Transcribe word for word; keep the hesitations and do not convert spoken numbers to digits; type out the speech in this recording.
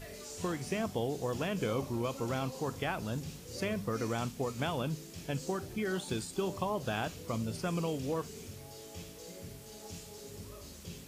For example, Orlando grew up around Fort Gatlin, Sanford around Fort Mellon, and Fort Pierce is still called that from the Seminole War.